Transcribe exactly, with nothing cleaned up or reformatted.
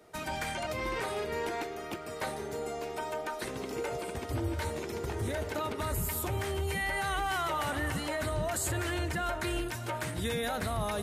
ये तबस्सुम, ये यार, ये रोशन जाबी, ये अदा